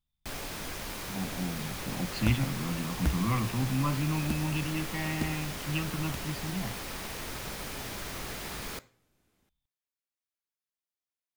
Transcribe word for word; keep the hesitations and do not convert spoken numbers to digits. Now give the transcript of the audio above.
Ou, ou que seja, a nível computador ou tudo, mas eu não, não diria que, é, que entra na definição de arte.